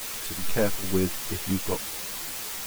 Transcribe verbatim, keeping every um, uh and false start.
to be careful with if you've got